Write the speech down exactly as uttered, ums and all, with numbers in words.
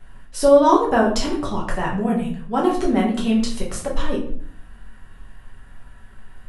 So along about ten o'clock that morning, one of the men came to fix the pipe.